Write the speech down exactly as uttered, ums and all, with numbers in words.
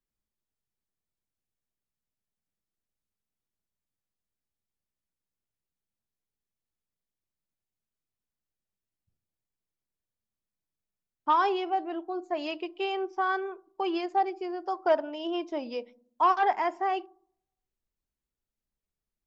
हाँ, ये बात बिल्कुल सही है, क्योंकि इंसान को ये सारी चीजें तो करनी ही चाहिए। और ऐसा है